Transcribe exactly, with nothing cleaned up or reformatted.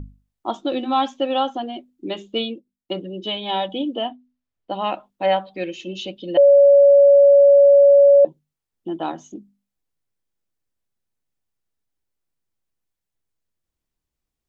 Aslında üniversite biraz hani mesleğin edineceğin yer değil de daha hayat görüşünü şekillendirir. Ne dersin?